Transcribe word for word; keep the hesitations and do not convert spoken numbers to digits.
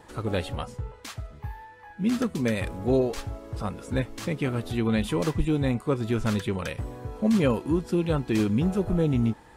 拡大します。民族名ゴーさんですね。せんきゅうひゃくはちじゅうごねん、しょわろくじゅうねんくがつじゅうさんにち生まれ、本名ウーツーリャンという民族名に似